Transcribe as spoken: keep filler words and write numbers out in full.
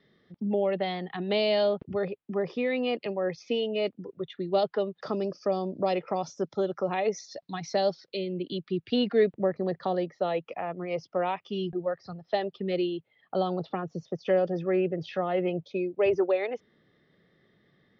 more than a male. We're we're hearing it and we're seeing it, which we welcome, coming from right across the political house. Myself in the E P P group, working with colleagues like uh, Maria Sparacki, who works on the Fem Committee, along with Frances Fitzgerald, has really been striving to raise awareness.